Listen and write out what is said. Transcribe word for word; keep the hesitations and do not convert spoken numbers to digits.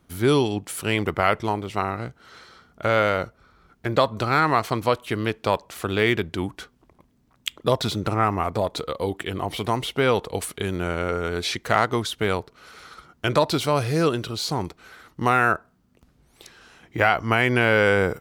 wildvreemde buitenlanders waren. Uh, en dat drama van wat je met dat verleden doet, dat is een drama dat ook in Amsterdam speelt of in uh, Chicago speelt. En dat is wel heel interessant. Maar ja, mijn, uh,